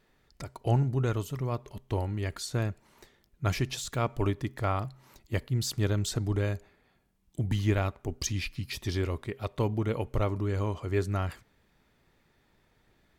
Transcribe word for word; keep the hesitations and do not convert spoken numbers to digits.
tak on bude rozhodovat o tom, jak se naše česká politika, jakým směrem se bude ubírat po příští čtyři roky. A to bude opravdu jeho hvězdná